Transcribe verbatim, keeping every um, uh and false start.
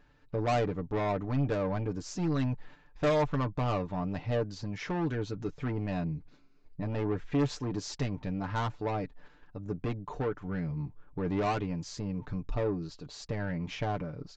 The light of a broad window under the ceiling fell from above on the heads and shoulders of the three men, and they were fiercely distinct in the half light of the big court room, where the audience seemed composed of staring shadows.